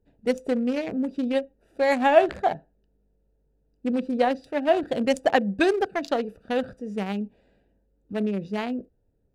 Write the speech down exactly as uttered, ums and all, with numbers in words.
des te meer moet je je verheugen. Je moet je juist verheugen. En des te uitbundiger zal je verheugd te zijn wanneer zijn